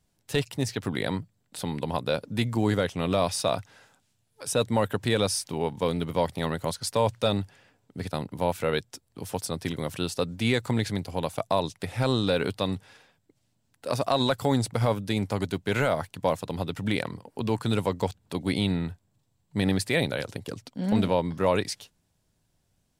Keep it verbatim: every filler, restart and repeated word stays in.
tekniska problem som de hade, det går ju verkligen att lösa. Så att Mark Karpelas då var under bevakning av amerikanska staten, vilket han var för övrigt, och fått sina tillgångar frysta, det kommer liksom inte hålla för alltid heller, utan alltså alla coins behövde inte ha gått upp i rök bara för att de hade problem. Och då kunde det vara gott att gå in med en investering där helt enkelt, mm. om det var en bra risk.